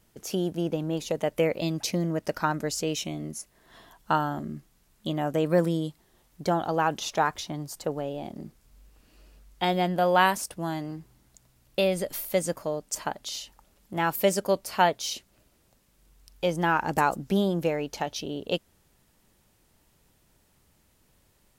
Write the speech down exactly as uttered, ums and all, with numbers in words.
the T V. They make sure that they're in tune with the conversations. Um, you know, they really don't allow distractions to weigh in. And then the last one is physical touch. Now, physical touch is not about being very touchy. It